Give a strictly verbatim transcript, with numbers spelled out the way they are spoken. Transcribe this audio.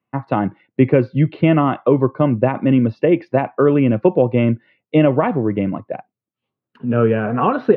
halftime, because you cannot overcome that many mistakes that early in a football game, in a rivalry game like that. No, yeah. And honestly,